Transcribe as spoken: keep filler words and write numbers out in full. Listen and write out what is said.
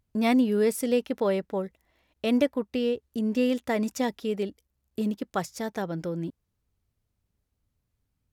ഞാൻ യു.എസ്സിലേക്ക് പോയപ്പോൾ എൻറെ കുട്ടിയെ ഇന്ത്യയിൽ തനിച്ചാക്കിയതിൽ എനിക്ക് പശ്ചാത്താപം തോന്നി.